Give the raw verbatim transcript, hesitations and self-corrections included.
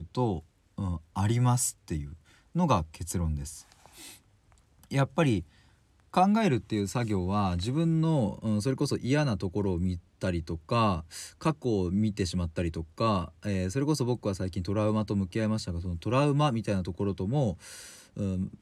と、うん、ありますっていうのが結論です。やっぱり考えるっていう作業は自分の、うん、それこそ嫌なところを見たりとか過去を見てしまったりとか、えー、それこそ僕は最近トラウマと向き合いましたが、そのトラウマみたいなところとも、うん、